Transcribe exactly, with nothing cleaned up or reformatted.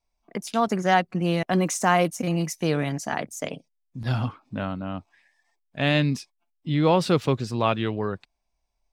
it's not exactly an exciting experience, I'd say. No, no, no. And you also focus a lot of your work